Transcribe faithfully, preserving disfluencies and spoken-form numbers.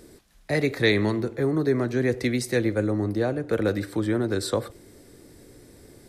Eric Raymond è uno dei maggiori attivisti a livello mondiale per la diffusione del software